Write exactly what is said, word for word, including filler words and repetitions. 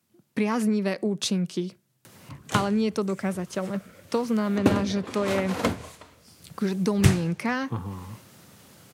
priaznivé účinky. Ale nie je to dokázateľné. To znamená, že to je akože domnienka. Aha.